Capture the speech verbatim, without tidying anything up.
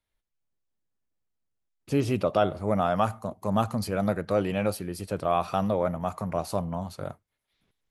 Sí, sí, total. Bueno, además, con, con más considerando que todo el dinero, si lo hiciste trabajando, bueno, más con razón, ¿no? O sea.